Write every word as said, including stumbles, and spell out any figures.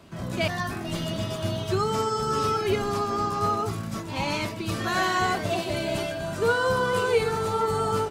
To you, happy birthday to you.